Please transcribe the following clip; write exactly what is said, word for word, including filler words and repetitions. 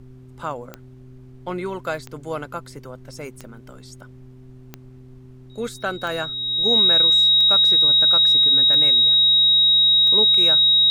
Power on julkaistu vuonna kaksituhattaseitsemäntoista. Kustantaja Gummerus kaksituhattakaksikymmentäneljä. Lukija